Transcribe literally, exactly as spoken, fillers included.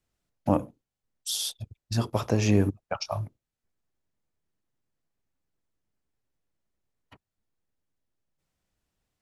Ouais. C'est un plaisir partagé, mon cher Charles.